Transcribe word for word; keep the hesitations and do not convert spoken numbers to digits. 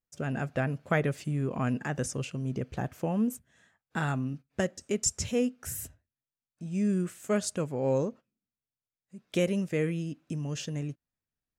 one. I've done quite a few on other social media platforms. Um, but it takes you, first of all, getting very emotionally